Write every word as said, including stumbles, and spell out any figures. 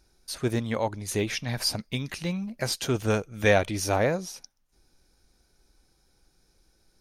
within your organization have some inkling as to the their desires?